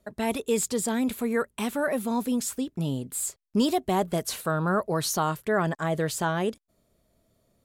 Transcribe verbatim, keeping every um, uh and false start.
Our bed is designed for your ever-evolving sleep needs. Need a bed that's firmer or softer on either side?